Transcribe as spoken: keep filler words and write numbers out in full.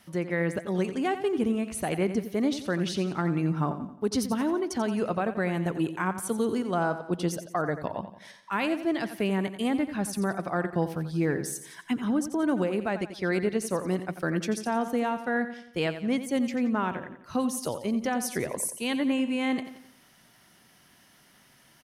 Diggers, lately I've been getting excited to finish furnishing our new home, which is why I want to tell you about a brand that we absolutely love, which is Article. I have been a fan and a customer of Article for years. I'm always blown away by the curated assortment of furniture styles they offer. They have mid-century modern, coastal, industrial, Scandinavian,